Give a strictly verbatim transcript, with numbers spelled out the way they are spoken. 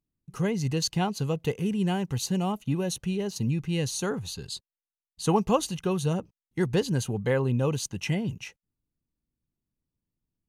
Crazy discounts of up to eighty-nine percent off U S P S and U P S services. So when postage goes up, your business will barely notice the change.